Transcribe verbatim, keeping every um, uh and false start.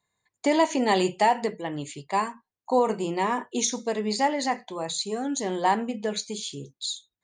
Té la finalitat de planificar, coordinar i supervisar les actuacions en l'àmbit dels teixits.